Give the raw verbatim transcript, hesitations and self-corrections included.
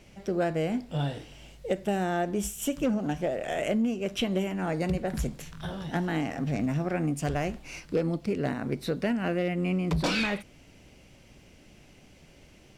gabe, bai. Eta biziki hunak, eni getxen lehena oian ibatzit. Ama, feina, haurra nintzalaik, gue mutila bitzuten, adere nintzun,